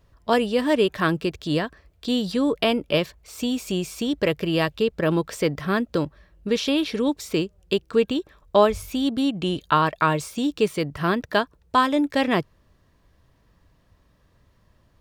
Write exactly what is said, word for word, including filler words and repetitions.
और यह रेखांकित किया कि यू एन एफ़ सी सी सी प्रक्रिया के प्रमुख सिद्धांतों, विशेष रूप से इक्विटी और C B D R R C के सिद्धांत का पालन करना